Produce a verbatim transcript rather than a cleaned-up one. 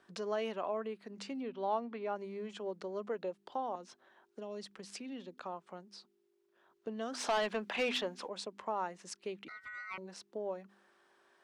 The delay had already continued long beyond the usual deliberative pause that always preceded a conference. But no sign of impatience or surprise escaped the youngest boy.